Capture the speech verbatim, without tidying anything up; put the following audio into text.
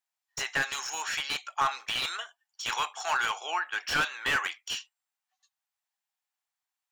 C'est à nouveau Philip Anglim qui reprend le rôle de John Merrick.